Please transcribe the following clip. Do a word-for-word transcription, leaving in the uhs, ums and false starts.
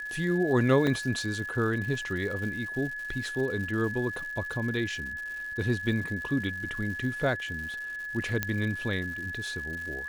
Few or no instances occur in history of an equal, peaceful, and durable ac- accommodation that has been concluded between two factions which had been inflamed into civil war.